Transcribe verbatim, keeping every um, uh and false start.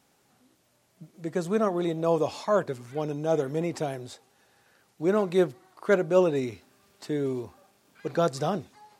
because we don't really know the heart of one another many times, we don't give credibility to what God's done